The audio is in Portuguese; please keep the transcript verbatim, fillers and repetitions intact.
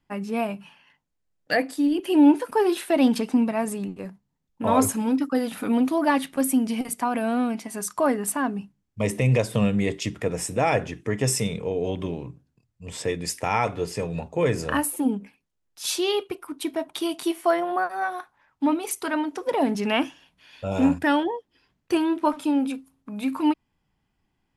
verdade é. Aqui tem muita coisa diferente aqui em Brasília. Ó, Nossa, muita coisa diferente. Muito lugar, tipo assim, de restaurante, essas coisas, sabe? mas tem gastronomia típica da cidade? Porque assim, ou, ou do, não sei, do estado, assim, alguma coisa? Assim, típico, tipo, é porque aqui foi uma, uma mistura muito grande, né? Ah, Então, tem um pouquinho de, de comida.